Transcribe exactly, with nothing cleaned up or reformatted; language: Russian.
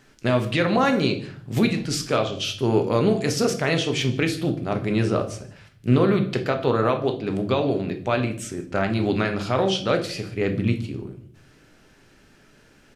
в Германии выйдет и скажет, что ну, СС, конечно, в общем, преступная организация. Но люди-то, которые работали в уголовной полиции, то они, вот, наверное, хорошие, давайте всех реабилитируем.